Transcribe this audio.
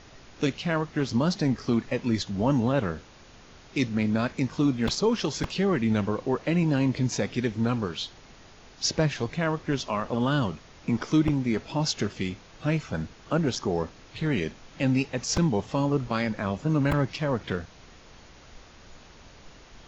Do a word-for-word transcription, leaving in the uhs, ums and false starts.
The characters must include at least one letter. It may not include your social security number or any nine consecutive numbers. Special characters are allowed, including the apostrophe, hyphen, underscore, period, and the at symbol followed by an alphanumeric character.